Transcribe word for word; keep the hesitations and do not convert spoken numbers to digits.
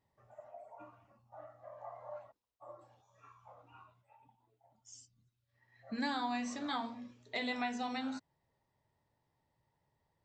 Não, esse não. Ele é mais ou menos.